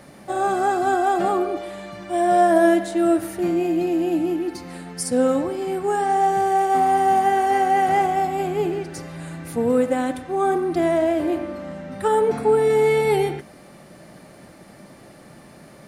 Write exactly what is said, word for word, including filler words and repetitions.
At your feet, so we wait for that one day. Come quick.